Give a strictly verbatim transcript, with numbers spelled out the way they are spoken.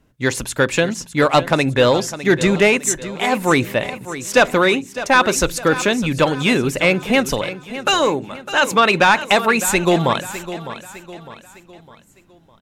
Your subscriptions, your upcoming bills, your due dates, everything. Step three, tap a subscription you don't use and cancel it. Boom! That's money back every single month.